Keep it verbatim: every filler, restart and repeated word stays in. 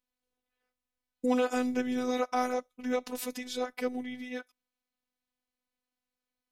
Una endevinadora àrab li va profetitzar que moriria.